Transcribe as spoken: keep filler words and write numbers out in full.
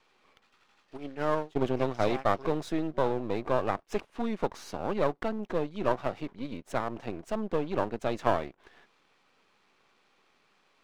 川普總統喺白宮宣布，美國立即恢復所有根據伊朗核協議而暫停針對伊朗嘅制裁。